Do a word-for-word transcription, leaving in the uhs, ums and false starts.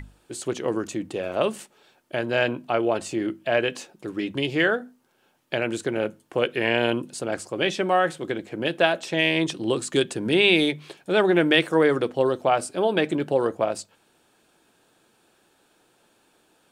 switch over to dev, and then I want to edit the README here. And I'm just going to put in some exclamation marks. We're going to commit that change. Looks good to me. And then we're going to make our way over to pull request, and we'll make a new pull request.